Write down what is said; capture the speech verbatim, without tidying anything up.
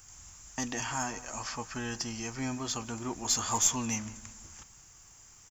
At the height of popularity, every member of the group was a household name.